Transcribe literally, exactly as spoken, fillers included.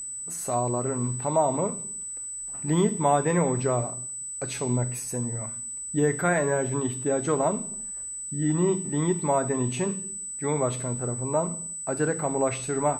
sahaların tamamı lignit madeni ocağı açılmak isteniyor. Y K Enerji'nin ihtiyacı olan yeni lignit madeni için Cumhurbaşkanı tarafından acele kamulaştırma